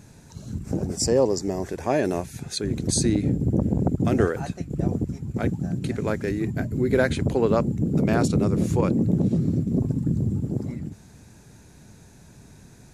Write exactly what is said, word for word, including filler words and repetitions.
And the sail is mounted high enough so you can see under it. I think that would keep it like that. I'd keep it like that. We could actually pull it up the mast another foot.